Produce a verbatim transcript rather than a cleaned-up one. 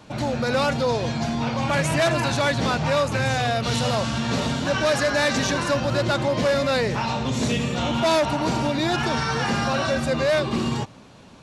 O melhor do parceiros do Jorge Mateus, né, Marcelão? Depois Enerd e Chico vão poder estar acompanhando aí. Um palco muito bonito, pode perceber.